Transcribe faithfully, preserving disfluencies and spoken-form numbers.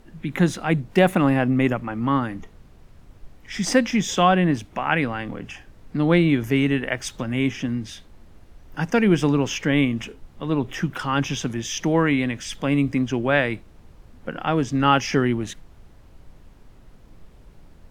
because I definitely hadn't made up my mind. She said she saw it in his body language, in the way he evaded explanations. I thought he was a little strange, a little too conscious of his story and explaining things away, but I was not sure he was